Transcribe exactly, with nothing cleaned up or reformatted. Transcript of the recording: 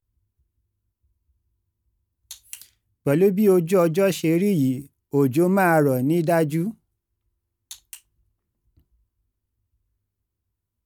Pẹ̀lú bí ojú ọjọ́ ṣe rí yìí, òjò máa rọ̀ ní dájú.